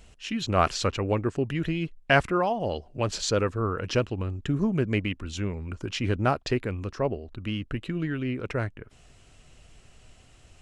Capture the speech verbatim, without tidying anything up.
"She's not such a wonderful beauty, after all," once said of her a gentleman to whom it may be presumed that she had not taken the trouble to be peculiarly attractive.